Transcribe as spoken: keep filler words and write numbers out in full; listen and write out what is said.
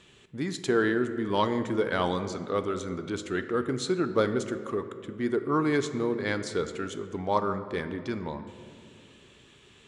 These terriers belonging to the Allens and others in the district are considered by Mister Cook to be the earliest known ancestors of the modern Dandy Dinmont.